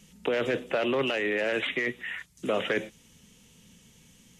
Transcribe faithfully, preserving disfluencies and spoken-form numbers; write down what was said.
puede afectarlo. La idea es que lo afecte